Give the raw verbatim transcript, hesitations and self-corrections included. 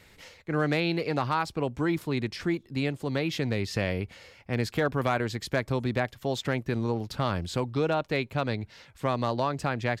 Going to remain in the hospital briefly to treat the inflammation, they say, and his care providers expect he'll be back to full strength in a little time. So good update coming from a longtime Jackson